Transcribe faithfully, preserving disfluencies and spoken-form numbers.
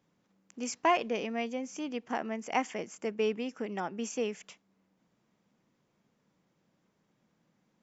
despite the emergency department's efforts the baby could not be saved